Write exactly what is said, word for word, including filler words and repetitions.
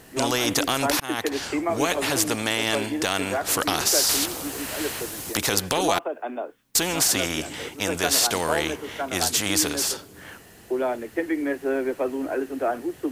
to unpack what has the man done for us. Because Boaz, soon see in this story, is Jesus.